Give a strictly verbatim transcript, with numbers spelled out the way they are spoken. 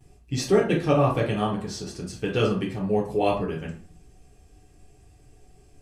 He's threatened to cut off economic assistance if it doesn't become more cooperative and